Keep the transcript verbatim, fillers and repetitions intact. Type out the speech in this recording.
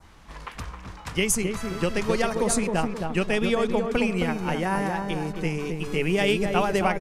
Jaycee, yo tengo ya las cositas. Yo te vi hoy con Plinia allá, este, y te vi ahí que estabas de vacaciones.